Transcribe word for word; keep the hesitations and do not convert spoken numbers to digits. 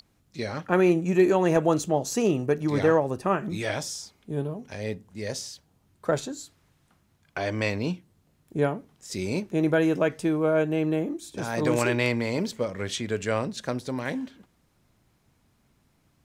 Yeah. I mean, you only had one small scene, but you were yeah. there all the time. Yes. You know? I Yes. Crushes? I have many. Yeah. See? Anybody you'd like to uh, name names? Just I don't want to name names, but Rashida Jones comes to mind.